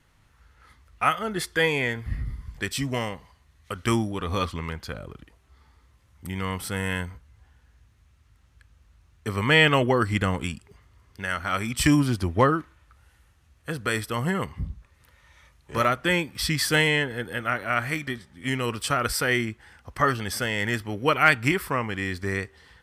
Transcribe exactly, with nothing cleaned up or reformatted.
I understand that you want a dude with a hustler mentality. You know what I'm saying? If a man don't work, he don't eat. Now, how he chooses to work, it's based on him. Yeah. But I think she's saying, and, and I, I hate to, you know, to try to say a person is saying this, but what I get from it is that